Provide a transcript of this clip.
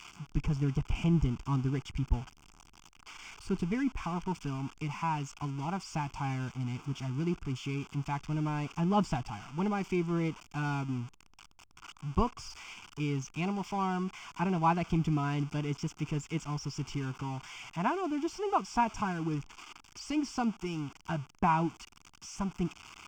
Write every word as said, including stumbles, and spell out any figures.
because they're dependent on the rich people. So it's a very powerful film. It has a lot of satire in it, which I really appreciate. In fact, one of my, I love satire. One of my favorite um, books is Animal Farm. I don't know why that came to mind, but it's just because it's also satirical. And I don't know, there's just something about satire with saying something about something